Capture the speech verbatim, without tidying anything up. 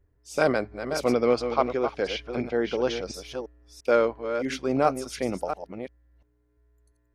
Salmon is one of the most popular fish and very delicious, though uh, usually not sustainable.